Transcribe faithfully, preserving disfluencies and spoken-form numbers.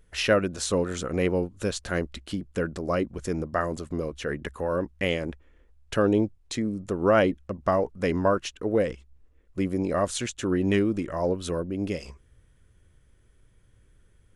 shouted the soldiers, unable this time to keep their delight within the bounds of military decorum, and, turning to the right about, they marched away, leaving the officers to renew the all-absorbing game.